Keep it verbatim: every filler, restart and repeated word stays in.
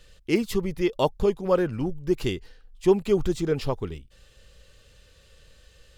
এই ছবিতে অক্ষয় কুমারের লুক দেখে চমকে উঠেছিলেন সকলেই